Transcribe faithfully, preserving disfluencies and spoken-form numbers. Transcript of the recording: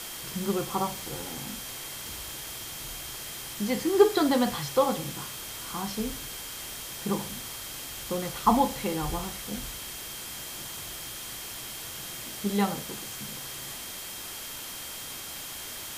등급을 받았어요. 이제 승급전 되면 다시 떨어집니다. 다시 들어갑니다. 너네 다 못해 라고 하시고 딜량을 보겠습니다.